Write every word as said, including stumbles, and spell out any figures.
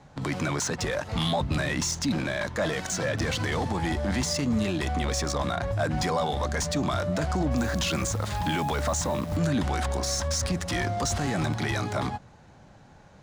Быть на высоте. Модная и стильная коллекция одежды и обуви весенне-летнего сезона. От делового костюма до клубных джинсов. Любой фасон на любой вкус. Скидки постоянным клиентам.